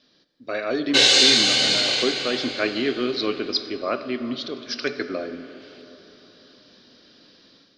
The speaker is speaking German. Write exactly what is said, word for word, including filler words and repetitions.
Bei all dem Streben nach einer erfolgreichen Karriere sollte das Privatleben nicht auf der Strecke bleiben.